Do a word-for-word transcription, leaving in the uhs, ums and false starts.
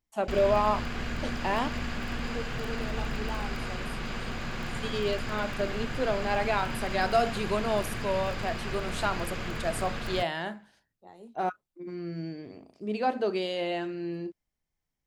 Saprò, eh? Dottore dell'ambulanza, Sì, esatto, addirittura una ragazza che ad oggi conosco, cioè ci conosciamo, so, cioè, so chi è. ok? Eh, mm, mi ricordo che mm,